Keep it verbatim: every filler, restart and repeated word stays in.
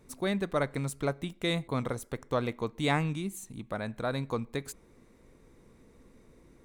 cuente, para que nos platique con respecto al ecotianguis y para entrar en contexto.